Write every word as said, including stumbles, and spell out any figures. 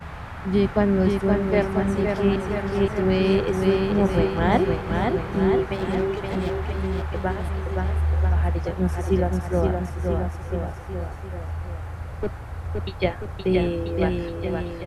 Yo cuando estuve enferma, así que, que estuve, estuve como re mal, re mal, mal, me dijeron que tenía que bajar, bajar, bajar, y ya no sé si lo has probado, y ya, de, de, de,